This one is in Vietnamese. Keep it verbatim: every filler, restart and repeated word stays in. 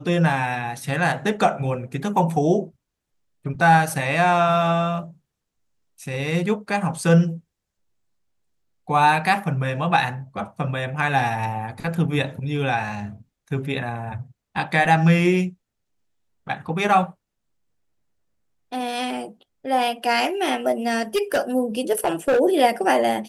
tiên là sẽ là tiếp cận nguồn kiến thức phong phú. Chúng ta sẽ ờ, sẽ giúp các học sinh qua các phần mềm, các bạn các phần mềm hay là các thư viện, cũng như là thư viện là Academy, bạn có biết không? À, là cái mà mình à, tiếp cận nguồn kiến thức phong phú thì là có phải là